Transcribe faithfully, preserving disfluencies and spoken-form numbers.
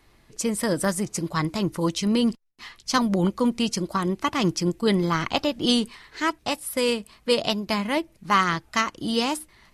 Trên Sở Giao dịch Chứng khoán Thành phố Hồ Chí Minh, trong bốn công ty chứng khoán phát hành chứng quyền là ét ét i, hát ét xê, vê en Direct và ca i ét,